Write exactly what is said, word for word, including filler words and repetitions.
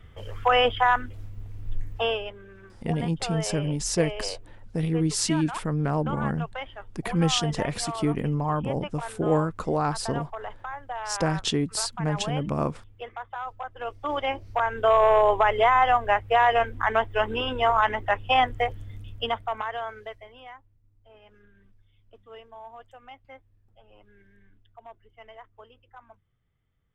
fue ella, eh, in eighteen seventy-six, that he received from Melbourne the commission to execute in marble the four colossal statutes mentioned above.